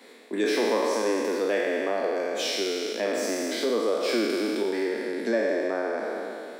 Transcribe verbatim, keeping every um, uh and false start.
Ugye sokak szerint ez a legjobb Marvel-es em cé u sorozat, sőt az utóbbi legjobb Marvel